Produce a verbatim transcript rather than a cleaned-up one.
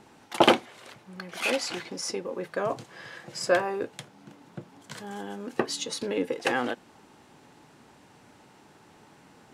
There we go, so you can see what we've got. So um, let's just move it down.